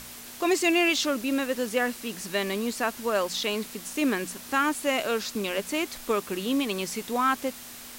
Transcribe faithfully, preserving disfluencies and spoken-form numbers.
Komisioneri i shërbimeve të zjarr fiksve në New South Wales, Shane Fitzsimmons, tha se është një recetë për krijimin e një situate